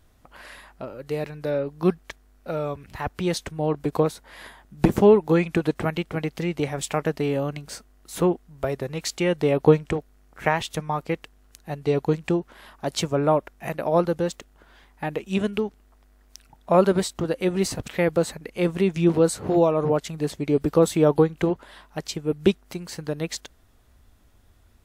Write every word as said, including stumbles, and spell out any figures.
uh, they are in the good um, happiest mode, because before going to the twenty twenty-three they have started their earnings. So by the next year they are going to crash the market and they are going to achieve a lot. And all the best, and even though all the best to the every subscribers and every viewers who all are watching this video, because you are going to achieve a big things in the next